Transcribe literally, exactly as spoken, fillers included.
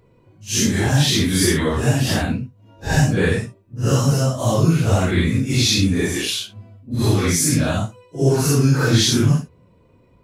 Çünkü her şey düzeliyor derken pembe daha da ağır darbenin eşiğindedir. Dolayısıyla ortalığı karıştırmak